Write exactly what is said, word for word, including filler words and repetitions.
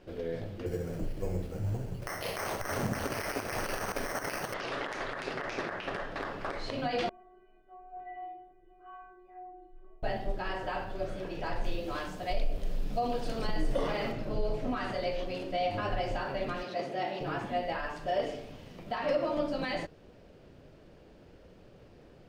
de evenement. Vă mulțumesc! Și noi pentru că ați dat curs invitației noastre. Vă mulțumesc pentru frumoasele cuvinte adresate manifestării noastre de astăzi. Dar eu vă mulțumesc